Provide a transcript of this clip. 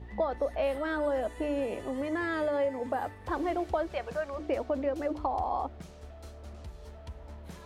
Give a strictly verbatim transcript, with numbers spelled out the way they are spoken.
โกรธตัวเองมากเลยอะพี่หนูไม่น่าเลยหนูแบบทำให้ทุกคนเสียไปด้วยหนูเสียคนเดียวไม่พอ